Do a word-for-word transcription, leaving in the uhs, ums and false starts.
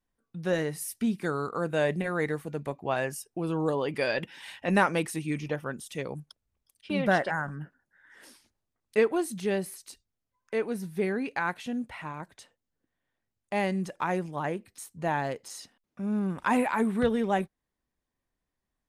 the speaker or the narrator for the book was was really good, and that makes a huge difference too. Huge but difference. um it was just it was very action packed, and I liked that. mm, I I really liked